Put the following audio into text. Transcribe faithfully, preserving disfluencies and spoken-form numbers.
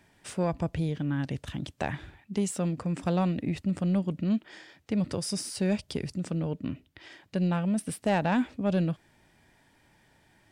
få papirene de trengte. De som kom fra land utenfor Norden, de måtte også søke utenfor Norden. Det nærmeste stedet var det Norge.